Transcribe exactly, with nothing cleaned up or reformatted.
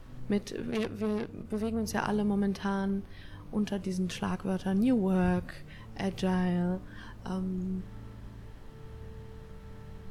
mit, wir, wir bewegen uns ja alle momentan unter diesen Schlagwörtern New Work, Agile, ähm,